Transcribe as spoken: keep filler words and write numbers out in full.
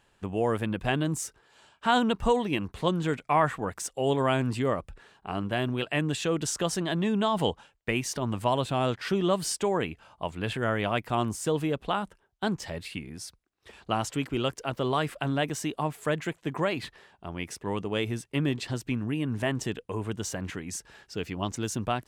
The War of Independence, how Napoleon plundered artworks all around Europe, and then we'll end the show discussing a new novel based on the volatile true love story of literary icons Sylvia Plath and Ted Hughes. Last week we looked at the life and legacy of Frederick the Great, and we explored the way his image has been reinvented over the centuries. So if you want to listen back